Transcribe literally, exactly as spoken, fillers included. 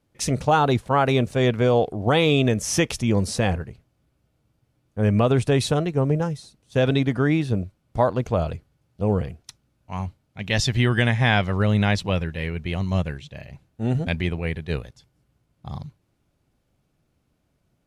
and cloudy Friday in Fayetteville, rain and sixty on Saturday. And then Mother's Day Sunday, going to be nice. seventy degrees and partly cloudy. No rain. Well, I guess if you were going to have a really nice weather day, it would be on Mother's Day. Mm-hmm. That'd be the way to do it. Um,